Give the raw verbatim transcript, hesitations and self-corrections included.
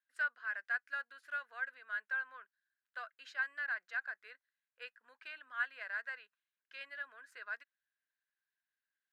जो भारतांतलो दुसरो व्हड विमानतळ म्हूण तो ईशान्य राज्यां खातीर एक मुखेल म्हाल येरादारी केंद्र म्हूण सेवा दिता.